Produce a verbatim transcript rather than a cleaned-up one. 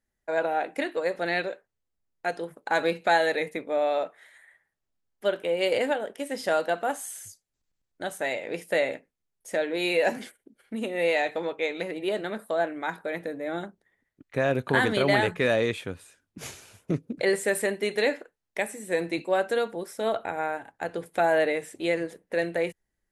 La verdad, creo que voy a poner a tus, a mis padres, tipo, porque es verdad, qué sé yo, capaz, no sé, viste, se olvidan, ni idea, como que les diría no me jodan más con este tema. Claro, es como Ah, que el trauma les mira, queda a ellos. el sesenta y tres, casi sesenta y cuatro puso a, a tus padres y el treinta y seis